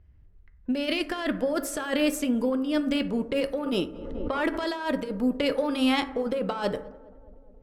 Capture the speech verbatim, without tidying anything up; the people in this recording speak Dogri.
मेरे घर बहुत सारे सिंगोनियम दे बूह्टे होने, पड़ पलार दे बूह्टे होने ऐं ओह्दे बाद